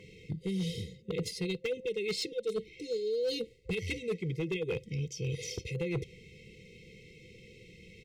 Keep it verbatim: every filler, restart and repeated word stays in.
저게 땅바닥에 심어져서 꾹 박히는 느낌이 들더라고요. 알지, 알지. 바닥에